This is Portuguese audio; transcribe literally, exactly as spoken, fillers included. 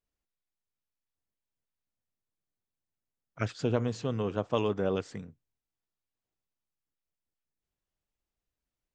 Acho que você já mencionou, já falou dela, assim.